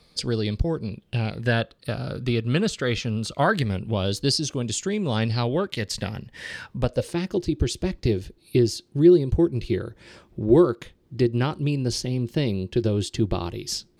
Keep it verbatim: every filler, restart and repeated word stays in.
It's really important uh, that uh, the administration's argument was this is going to streamline how work gets done. But the faculty perspective is really important here. Work did not mean the same thing to those two bodies.